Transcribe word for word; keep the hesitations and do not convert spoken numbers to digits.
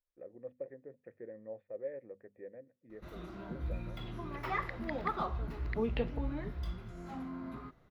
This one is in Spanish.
Algunos pacientes prefieren no saber lo que tienen y eso dificulta, ¿no? Uy, ¿qué ponen?